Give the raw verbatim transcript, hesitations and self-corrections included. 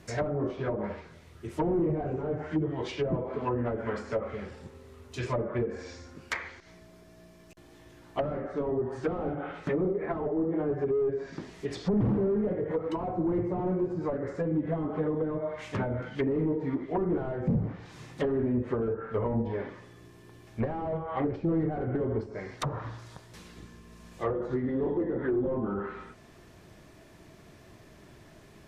I have no shelf. If only I had a nice beautiful shelf to organize my stuff in. Just like this. Alright, so it's done. And look at how organized it is. It's pretty sturdy. I can put lots of weights on it. This is like a seventy pound kettlebell. And I've been able to organize everything for the home gym. Now, I'm going to show you how to build this thing. Alright, so you can go pick up your lumber.